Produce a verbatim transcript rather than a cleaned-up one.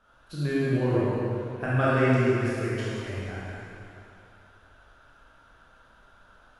Afternoon wore on, and my lady Miss Rachel came back.